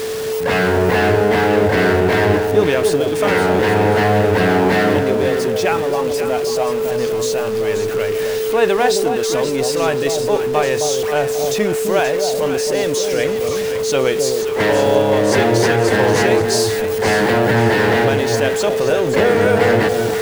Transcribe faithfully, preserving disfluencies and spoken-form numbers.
You'll be absolutely fine. And you'll be able to jam along to that song and it will sound really great. Play the rest of the song, you slide this up by a, uh, two frets on the same string. So it's four, six, six, four, six. When it steps up a little,